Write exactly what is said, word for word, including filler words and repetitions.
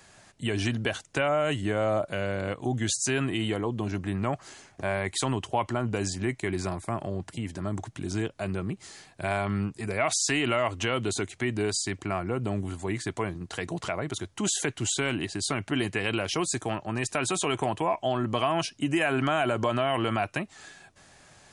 Il y a Gilberta, il y a euh, Augustine et il y a l'autre dont j'oublie le nom, euh, qui sont nos trois plantes de basilic que les enfants ont pris évidemment beaucoup de plaisir à nommer. Euh, et d'ailleurs, c'est leur job de s'occuper de ces plants-là. Donc, vous voyez que c'est pas un très gros travail parce que tout se fait tout seul. Et c'est ça un peu l'intérêt de la chose, c'est qu'on on installe ça sur le comptoir, on le branche idéalement à la bonne heure le matin.